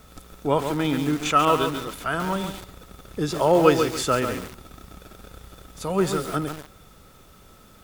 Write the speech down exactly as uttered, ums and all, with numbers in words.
Welcoming a new child into the family is always exciting. It's always an